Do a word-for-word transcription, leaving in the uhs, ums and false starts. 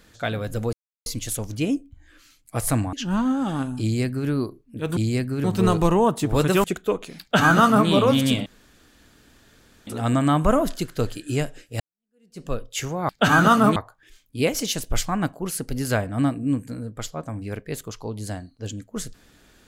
Каливает за восемь часов в день, а сама. А-а-а. И я говорю... Я и я говорю ну, ты наоборот, типа, вот хотел в ТикТоке. А она наоборот... Не, не, не. Она наоборот в ТикТоке. И я, и она говорит, типа, чувак... А она наоборот... Я сейчас пошла на курсы по дизайну. Она ну, пошла там в европейскую школу дизайна. Даже не курсы.